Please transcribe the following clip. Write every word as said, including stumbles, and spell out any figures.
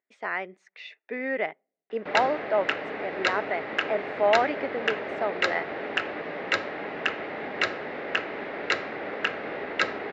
Seins zu spüren, im Alltag zu erleben, Erfahrungen damit zu sammeln.